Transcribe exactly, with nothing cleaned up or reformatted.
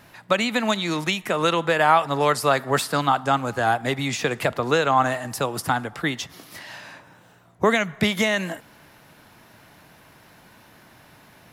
But even when you leak a little bit out and the Lord's like, we're still not done with that. Maybe you should have kept a lid on it until it was time to preach. We're going to begin